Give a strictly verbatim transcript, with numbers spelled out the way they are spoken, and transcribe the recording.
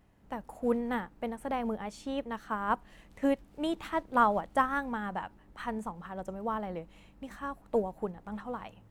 แต่คุณน่ะเป็นนักแสดงมืออาชีพนะครับคือนี่ถ้าเราอ่ะจ้างมาแบบพันสองพันเราจะไม่ว่าอะไรเลยนี่ค่าตัวคุณอ่ะตั้งเท่าไหร่